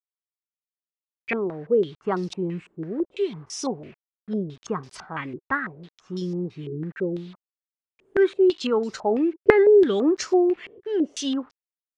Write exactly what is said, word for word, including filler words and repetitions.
这位将军不眷宿，亦将惨败经营中。此须九重真龙出，一夕